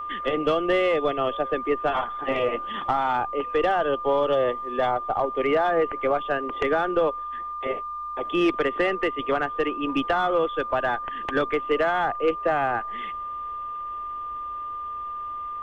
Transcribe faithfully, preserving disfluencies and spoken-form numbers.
en donde, bueno, ya se empieza eh, a esperar por eh, las autoridades que vayan llegando eh, aquí presentes y que van a ser invitados para lo que será esta